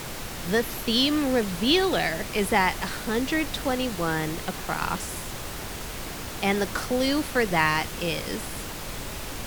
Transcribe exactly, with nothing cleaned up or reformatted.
The theme revealer is at one hundred twenty-one across, and the clue for that is